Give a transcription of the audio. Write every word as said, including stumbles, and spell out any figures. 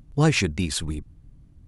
Why should these weep?